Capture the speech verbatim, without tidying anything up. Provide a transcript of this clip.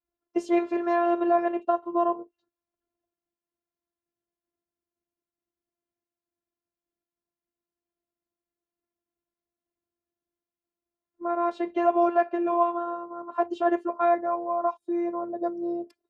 تسعين في المية من الأغاني بتاعته ضربت. ما أنا عشان كده بقول لك اللي هو ما, ما, ما حدش عارف له حاجة، هو راح فين ولا جه منين.